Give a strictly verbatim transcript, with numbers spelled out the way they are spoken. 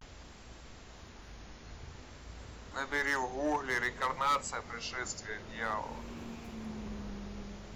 Набери в гугле реинкарнация, пришествие дьявола.